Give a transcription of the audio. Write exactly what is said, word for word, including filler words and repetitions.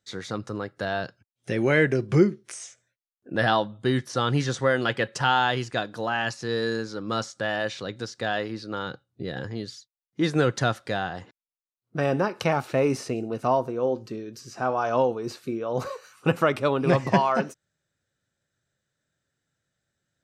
or something like that. They wear the boots. They have boots on. He's just wearing like a tie. He's got glasses, a mustache. Like this guy, he's not, yeah, he's he's no tough guy. Man, that cafe scene with all the old dudes is how I always feel whenever I go into a bar.